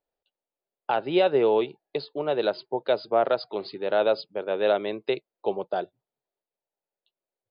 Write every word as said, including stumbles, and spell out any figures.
A día de hoy es una de las pocas barras consideradas verdaderamente como tal.